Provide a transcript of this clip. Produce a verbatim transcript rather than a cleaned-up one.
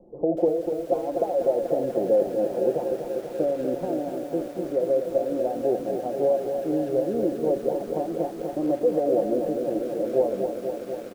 头盔长戴在天主的头上。呃，你看呢，是细节的前一段部分，他说以人力做假穿上，那么这个我们之前学过了吗？